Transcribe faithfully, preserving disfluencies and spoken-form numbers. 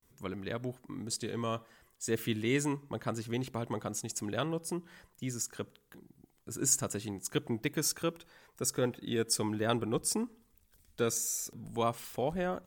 weil im Lehrbuch müsst ihr immer sehr viel lesen, man kann sich wenig behalten, man kann es nicht zum Lernen nutzen. Dieses Skript, es ist tatsächlich ein Skript, ein dickes Skript, das könnt ihr zum Lernen benutzen. Das war vorher